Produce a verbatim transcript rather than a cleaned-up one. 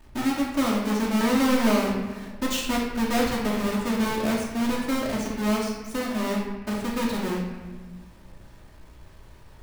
Another thing was a low lawn, which had prevented the hill from being as beautiful as it was somehow unforgettable.